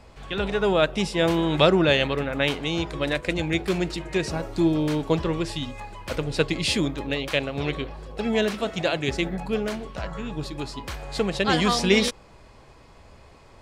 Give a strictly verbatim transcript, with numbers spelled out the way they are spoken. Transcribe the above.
Kalau kita tahu artis yang baru lah, yang baru nak naik ni, kebanyakannya mereka mencipta satu kontroversi ataupun satu isu untuk menaikkan nama mereka. Tapi Mia Latifah tidak ada. Saya google nama, tak ada gosip-gosip. So macam mana you slay